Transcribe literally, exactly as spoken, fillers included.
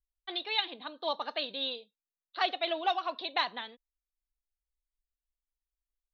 อันนี้ก็ยังเห็นทำตัวปกติดีใครจะไปรู้แล้วว่าเขาคิดแบบนั้น